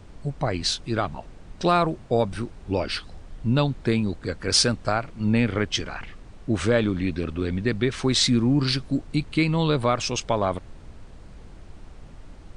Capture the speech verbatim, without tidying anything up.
o país irá mal. Claro, óbvio, lógico. Não tenho o que acrescentar nem retirar. O velho líder do M D B foi cirúrgico e quem não levar suas palavras